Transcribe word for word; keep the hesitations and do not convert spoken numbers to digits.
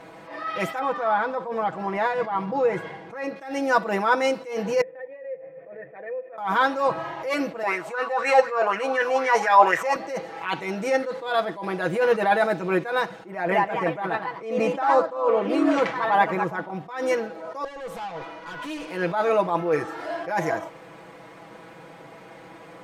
Estamos trabajando con la comunidad de Bambúes, treinta niños aproximadamente en diez talleres, donde estaremos trabajando en prevención de riesgo de los niños, niñas y adolescentes, atendiendo todas las recomendaciones del área metropolitana y de la alerta temprana. Invitados todos los niños para que nos acompañen todos los sábados aquí en el barrio Los Bambúes. Gracias.